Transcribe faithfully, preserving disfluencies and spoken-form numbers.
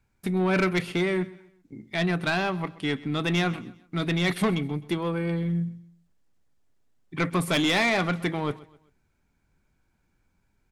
así como R P G años atrás, porque no tenía, no tenía como ningún tipo de responsabilidad, aparte como